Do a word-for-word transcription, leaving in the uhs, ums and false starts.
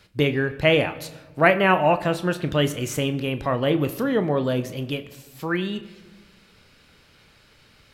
bigger payouts. Right now, all customers can place a same-game parlay with three or more legs and get free